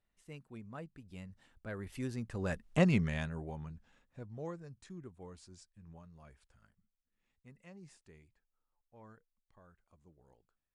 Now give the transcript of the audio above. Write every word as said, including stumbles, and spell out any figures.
think we might begin by refusing to let any man or woman have more than two divorces in one lifetime, in any state or part of the world.